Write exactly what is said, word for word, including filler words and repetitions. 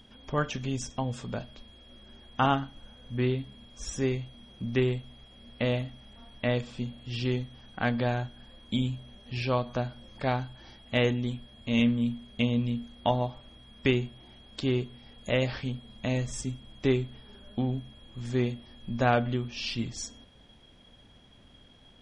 Portuguese alphabet. A, B, C, D, E, F, G, H, I, J, K, L, M, N, O, P, Q, R, S, T, U, V, W, X.